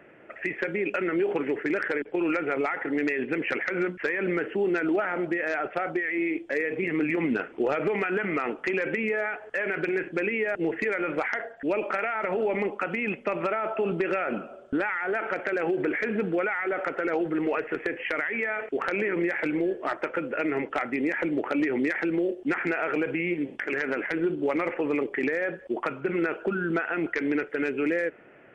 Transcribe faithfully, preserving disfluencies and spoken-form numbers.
في سبيل أنهم يخرجوا في الآخر يقولوا الأزهر العكرمي ما يلزمش الحزب، سيلمسون الوهم بأصابع أيديهم اليمنى، وهذوما لما انقلابية أنا بالنسبة لي مثيرة للضحك، والقرار هو من قبيل تضراط البغال، لا علاقة له بالحزب ولا علاقة له بالمؤسسات الشرعية، وخليهم يحلموا. أعتقد أنهم قاعدين يحلموا، خليهم يحلموا. نحن أغلبيين داخل هذا الحزب ونرفض الانقلاب، وقدمنا كل ما أمكن من التنازلات